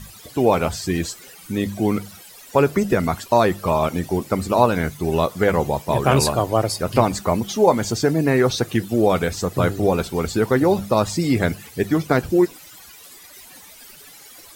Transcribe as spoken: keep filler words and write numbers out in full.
tuoda siis niin kuin paljon pitemmäksi aikaa niin kuin tämmöisellä alennetulla verovapaudella. Ja Tanskaan varsinkin. Ja Tanskaan, mutta Suomessa se menee jossakin vuodessa tai mm. puolessa vuodessa, joka johtaa siihen, että just näitä hui...